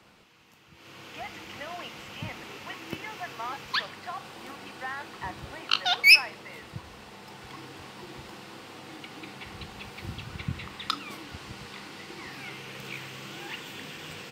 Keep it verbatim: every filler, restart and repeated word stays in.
Get glowing skin with peels and masks from top beauty brands at reasonable prices.